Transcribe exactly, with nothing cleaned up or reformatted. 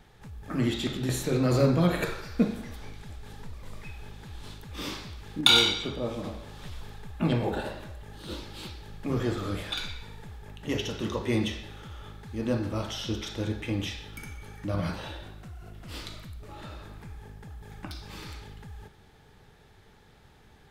Mieliście kiedyś ster na zębach? Boże, przepraszam. Nie mogę. Już jest chuj. Jeszcze tylko pięć. Jeden, dwa, trzy, cztery, pięć. Dam radę.